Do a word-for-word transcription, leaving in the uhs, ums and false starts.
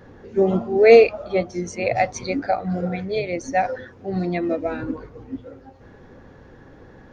Lungu we yagize ati “Reka umumenyereza w'umunyamabanga.